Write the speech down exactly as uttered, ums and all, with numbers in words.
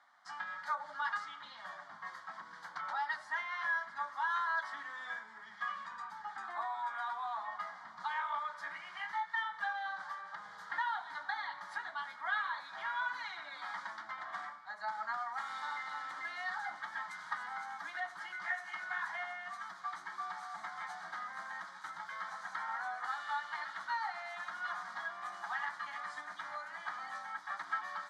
Go marching in when the sands go marching in. All I want, all I want to be in that number. Now in the back to the Mardi Gras, you live. As I'm gonna run with a ticket in my head. Gonna run my next man when I get to New Orleans.